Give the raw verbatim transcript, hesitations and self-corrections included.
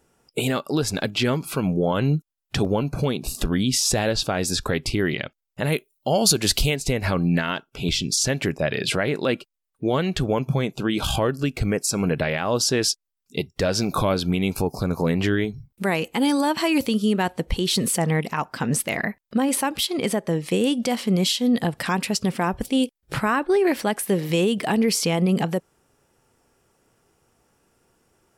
You know, listen, a jump from one to one point three satisfies this criteria. And I also just can't stand how not patient-centered that is, right? Like, one to one point three hardly commits someone to dialysis. It doesn't cause meaningful clinical injury. Right. And I love how you're thinking about the patient-centered outcomes there. My assumption is that the vague definition of contrast nephropathy probably reflects the vague understanding of the